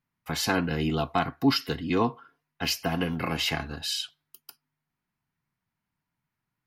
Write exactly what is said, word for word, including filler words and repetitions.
Façana i la part posterior estan enreixades.